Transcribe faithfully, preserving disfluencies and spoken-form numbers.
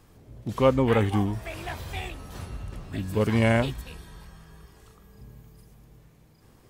ukradnou vraždu. Výborně.